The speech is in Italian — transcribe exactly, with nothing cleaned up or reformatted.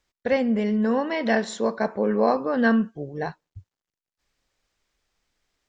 Prende il nome dal suo capoluogo Nampula.